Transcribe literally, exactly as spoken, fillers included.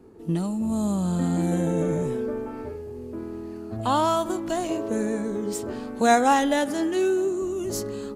no more. All the papers where I let the news